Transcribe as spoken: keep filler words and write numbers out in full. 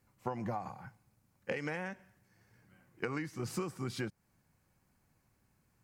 from God. Amen? Amen. At least the sister should